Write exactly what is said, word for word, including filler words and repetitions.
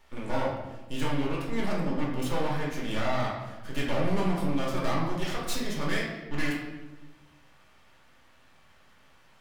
거, 이 정도로 통일한국을 무서워할 줄이야. 그게 너무너무 겁나서 남북이 합치기 전에 우리